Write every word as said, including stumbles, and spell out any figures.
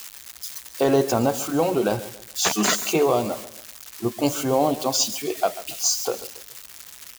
Elle est un affluent de la Susquehanna, le confluent étant situé à Pittston.